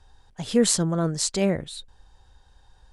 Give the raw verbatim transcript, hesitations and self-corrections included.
I hear someone on the stairs.